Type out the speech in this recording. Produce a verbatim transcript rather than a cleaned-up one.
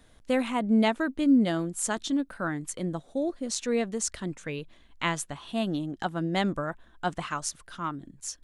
There had never been known such an occurrence in the whole history of this country as the hanging of a member of the House of Commons.